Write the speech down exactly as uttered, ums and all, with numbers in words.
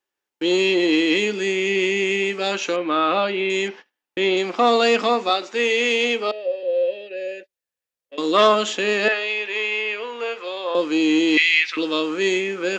Vili vashomayim im cholecho vatzdi v'oret Lo she'eri ulevovi Levovi